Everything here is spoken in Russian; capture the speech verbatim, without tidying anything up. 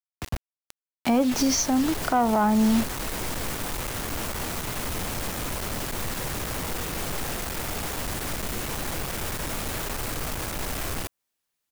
Эддисон Кавани.